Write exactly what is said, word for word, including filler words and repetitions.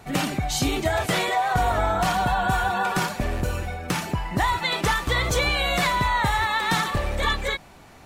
She does it all. Loving Doctor Gina. Doctor